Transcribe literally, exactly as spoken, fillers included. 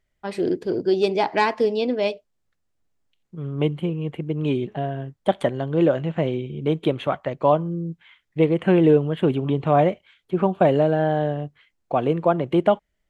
Mọi sự thứ cứ diễn ra ra tự nhiên vậy. Ừ, mình thì thì mình nghĩ là chắc chắn là người lớn thì phải nên kiểm soát trẻ con về cái thời lượng mà sử dụng điện thoại đấy, chứ không phải là là quá liên quan đến TikTok.